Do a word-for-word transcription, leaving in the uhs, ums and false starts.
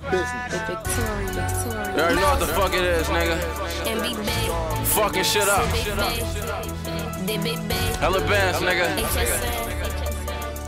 Business. Victoria, Victoria. You already know what the fuck it is, nigga. Fucking shit up. Hella bands, nigga.